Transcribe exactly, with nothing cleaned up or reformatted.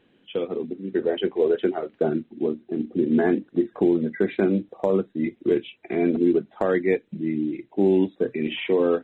Childhood Obesity Prevention Coalition has done was implement the school nutrition policy, which and we would target the schools to ensure